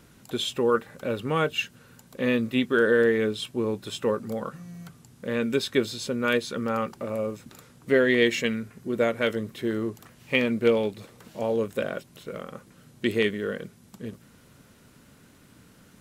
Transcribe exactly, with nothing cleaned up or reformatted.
distort as much, and deeper areas will distort more. And this gives us a nice amount of variation without having to hand build all of that uh, behavior in.